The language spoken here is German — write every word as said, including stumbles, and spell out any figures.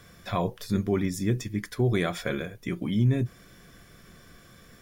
Haupt symbolisiert die Victoria-Fälle, die Ruine